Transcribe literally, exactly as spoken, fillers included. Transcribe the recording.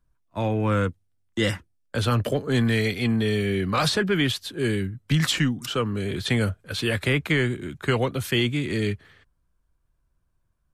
Og øh, ja... Altså en, en, en, en meget selvbevidst øh, biltyv, som øh, tænker, altså jeg kan ikke øh, køre rundt og fake... Øh,